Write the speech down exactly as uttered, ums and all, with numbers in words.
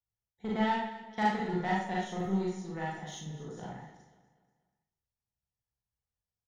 پدر کف دو دستش را روی صورتش می‌گذارد.